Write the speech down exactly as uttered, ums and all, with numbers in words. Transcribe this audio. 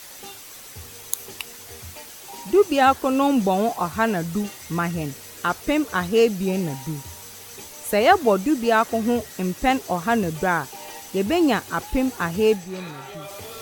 Du biako no mbon oha na du mahen apem ahebien na du. Se ye bo du biako ho mpen oha na du a ye benya apem ahebien na du.